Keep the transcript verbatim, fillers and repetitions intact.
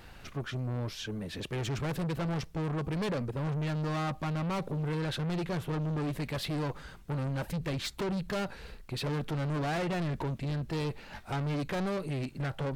los próximos meses. Pero si os parece, empezamos por lo primero. Empezamos mirando a Panamá, Cumbre de las Américas. Todo el mundo dice que ha sido, bueno, una cita histórica, que se ha abierto una nueva era en el continente americano, y la,